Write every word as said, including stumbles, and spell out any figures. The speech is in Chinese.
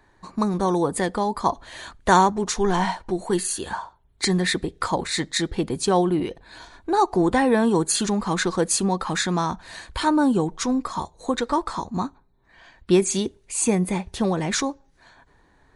梦到了我在高考答不出来，不会写啊，真的是被考试支配的焦虑。那古代人有期中考试和期末考试吗？他们有中考或者高考吗？别急，现在听我来说。